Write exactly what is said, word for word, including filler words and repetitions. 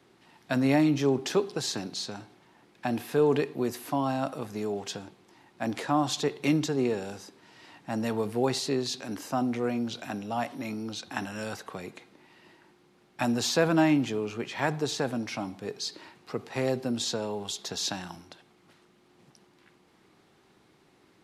And the angel took the censer and filled it with fire of the altar and cast it into the earth, and there were voices and thunderings and lightnings and an earthquake. And the seven angels which had the seven trumpets prepared themselves to sound.